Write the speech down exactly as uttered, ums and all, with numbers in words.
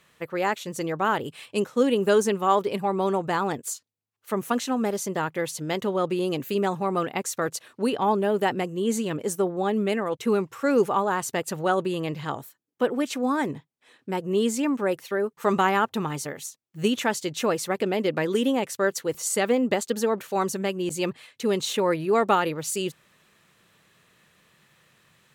reactions in your body, including those involved in hormonal balance. From functional medicine doctors to mental well-being and female hormone experts, we all know that magnesium is the one mineral to improve all aspects of well-being and health. But which one? Magnesium Breakthrough from Bioptimizers, the trusted choice recommended by leading experts with seven best-absorbed forms of magnesium to ensure your body receives